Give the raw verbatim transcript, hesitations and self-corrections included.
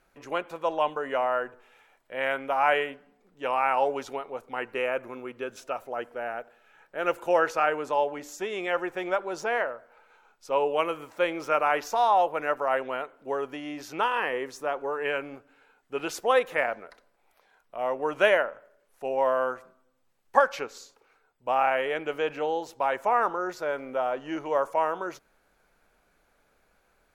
Went to the lumber yard, and I, you know, I always went with my dad when we did stuff like that. And of course, I was always seeing everything that was there. So one of the things that I saw whenever I went were these knives that were in the display cabinet, uh, were there for purchase by individuals, by farmers, and uh, you who are farmers,